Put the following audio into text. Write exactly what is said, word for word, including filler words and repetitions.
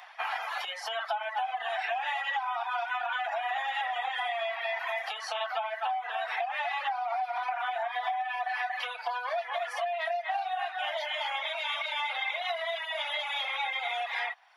किस कदर हैरान है, किस कदर हैरान है कि खोट से